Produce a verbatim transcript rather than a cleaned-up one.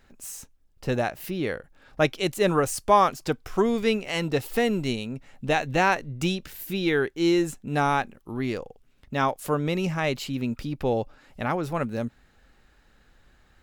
to that fear. Like, it's in response to proving and defending that that deep fear is not real. Now, for many high-achieving people, and I was one of them,